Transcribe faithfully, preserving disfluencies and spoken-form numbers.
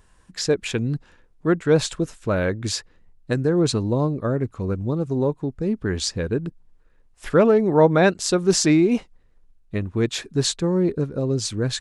exception were dressed with flags, and there was a long article in one of the local papers headed, "Thrilling Romance of the Sea," in which the story of Ella's rescue